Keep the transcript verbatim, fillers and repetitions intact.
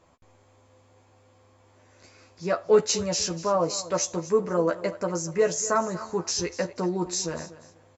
Я очень ошибалась то что выбрала этого сбер самый худший это лучшее